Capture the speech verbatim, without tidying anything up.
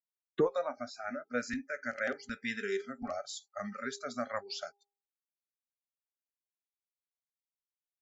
Tota la façana presenta carreus de pedra irregulars amb restes d'arrebossat.